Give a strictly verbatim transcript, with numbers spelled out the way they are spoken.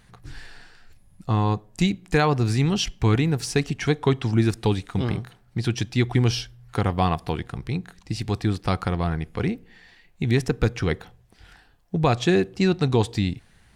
А, ти трябва да взимаш пари на всеки човек, който влиза в този къмпинг. Mm. Мисля, че ти ако имаш каравана в този къмпинг, ти си платил за тази каравана ни пари и вие сте пет човека. Обаче ти идват на гости